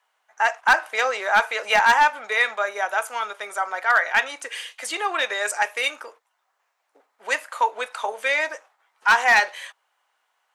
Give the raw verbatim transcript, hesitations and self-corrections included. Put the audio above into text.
I, I feel you. I feel, yeah, I haven't been, but yeah, that's one of the things I'm like, all right, I need to, because you know what it is? I think with co- with COVID, I had,